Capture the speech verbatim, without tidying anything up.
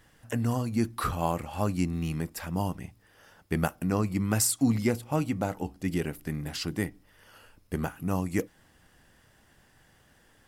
معنای کارهای نیمه تمامه، به معنای مسئولیت‌های بر عهده گرفته نشده، به معنای